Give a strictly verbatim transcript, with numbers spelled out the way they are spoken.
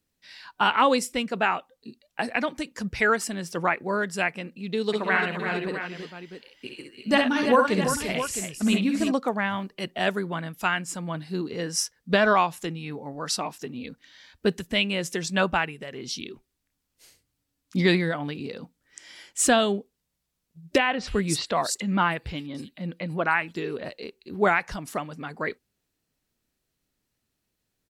Uh, I always think about, I, I don't think comparison is the right word, Zach, and you do look like around, around, everybody, around everybody, but that, that might work, work in this case. case. I mean, you can look around at everyone and find someone who is better off than you or worse off than you. But the thing is, there's nobody that is you. You're, you're only you. So that is where you start, in my opinion, and, and what I do, where I come from with my great